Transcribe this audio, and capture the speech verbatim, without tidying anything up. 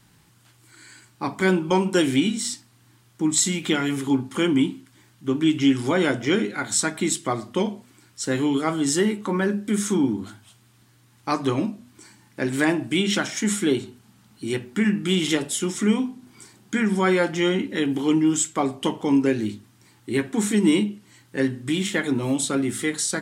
Après une bande d'avis, pour ceux qui arriveront le premier, d'obliger le voyageur à saquer ce palto, c'est raviser comme elle peut four. Adon, elle vint biche à chuffler. Il y a plus le biche à souffler, plus le voyageur est brunus palto condamné. Et pour finir, elle biche renonce à lui faire saquer.